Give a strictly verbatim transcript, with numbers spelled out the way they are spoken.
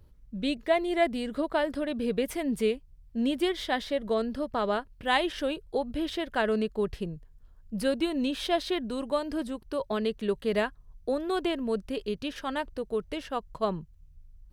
বিজ্ঞানীরা দীর্ঘকাল ধরে ভেবেছেন যে, নিজের শ্বাসের গন্ধ পাওয়া প্রায়শই অভ্যাসের কারণে কঠিন, যদিও নিঃশ্বাসের দুর্গন্ধযুক্ত অনেক লোকেরা অন্যদের মধ্যে এটি সনাক্ত করতে সক্ষম।